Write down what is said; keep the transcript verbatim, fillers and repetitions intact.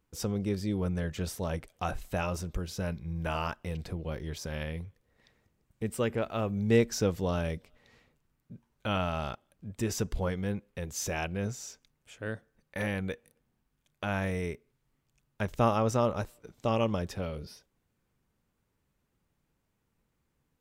someone gives you when they're just like a thousand percent not into what you're saying. It's like a, a mix of like uh, disappointment and sadness. Sure. And I, I thought I was on, I th- thought on my toes.